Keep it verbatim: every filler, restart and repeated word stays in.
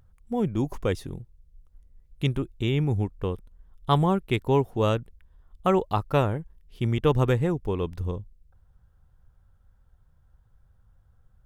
মই দুখ পাইছোঁ, কিন্তু এই মুহূৰ্তত আমাৰ কে'কৰ সোৱাদ আৰু আকাৰ সীমিতভাৱেহে উপলব্ধ।